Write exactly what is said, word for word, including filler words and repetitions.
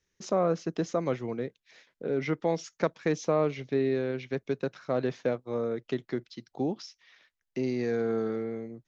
Ça, c'était ça ma journée. Euh, je pense qu'après ça, je vais, euh, je vais peut-être aller faire euh, quelques petites courses. Et euh,